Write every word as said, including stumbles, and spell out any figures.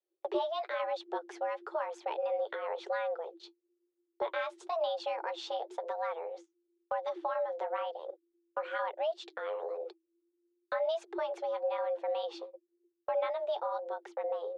The pagan Irish books were of course written in the Irish language, but as to the nature or shapes of the letters, or the form of the writing, or how it reached Ireland, on these points we have no information, for none of the old books remain.